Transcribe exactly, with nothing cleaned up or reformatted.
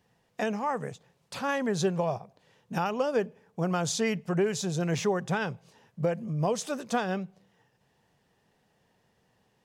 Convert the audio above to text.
and harvest. Time is involved. Now, I love it when my seed produces in a short time, but most of the time,